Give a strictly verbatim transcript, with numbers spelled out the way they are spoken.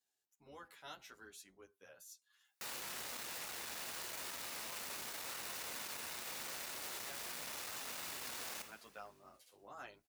more controversy with this. Down the, the line,